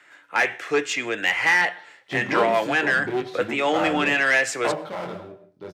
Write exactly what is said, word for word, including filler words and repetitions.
I'd put you in the hat and draw a winner, but the only one interested was